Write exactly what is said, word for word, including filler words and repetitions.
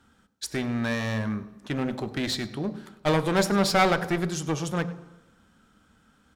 στην ε, κοινωνικοποίησή του, αλλά τον έστελναν σε άλλα activities, ώστε να